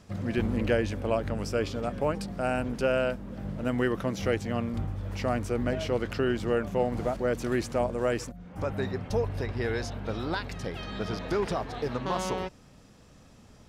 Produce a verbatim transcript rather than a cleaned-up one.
We didn't engage in polite conversation at that point, and uh, and then we were concentrating on trying to make sure the crews were informed about where to restart the race. But the important thing here is the lactate that has built up in the muscle.